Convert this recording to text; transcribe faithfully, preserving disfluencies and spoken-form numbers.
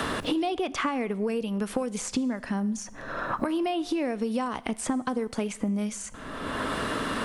He may get tired of waiting before the steamer comes, or he may hear of a yacht at some other place than this.